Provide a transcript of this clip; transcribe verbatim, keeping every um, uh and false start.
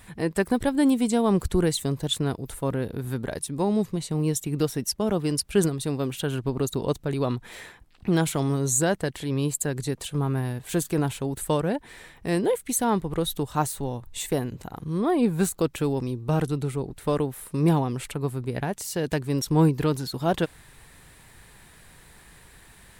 Tak naprawdę nie wiedziałam, które świąteczne utwory wybrać, bo umówmy się, jest ich dosyć sporo, więc przyznam się wam szczerze, że po prostu odpaliłam naszą zetę, czyli miejsce, gdzie trzymamy wszystkie nasze utwory. No i wpisałam po prostu hasło święta. No i wyskoczyło mi bardzo dużo utworów, miałam z czego wybierać. Tak więc, moi drodzy słuchacze,